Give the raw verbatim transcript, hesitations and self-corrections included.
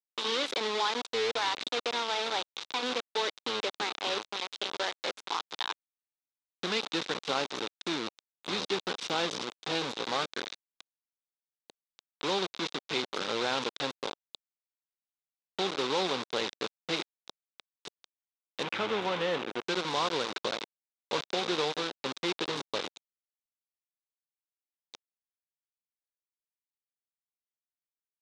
bees in one brood are actually going to lay like ten to fourteen different eggs in a chamber if it's small enough. To make different sizes of food, use different sizes of pens or markers. Roll a piece of paper around a pencil. Hold the roll in place with tape. And cover one end with a bit of modeling clay, or fold it over and tape it in place.